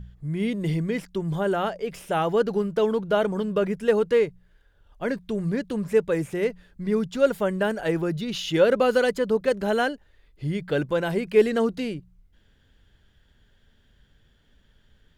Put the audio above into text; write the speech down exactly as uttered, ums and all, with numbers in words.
मी नेहमीच तुम्हाला एक सावध गुंतवणूकदार म्हणून बघितले होते आणि तुम्ही तुमचे पैसे म्युच्युअल फंडांऐवजी शेअर बाजाराच्या धोक्यात घालाल ही कल्पनाही केली नव्हती.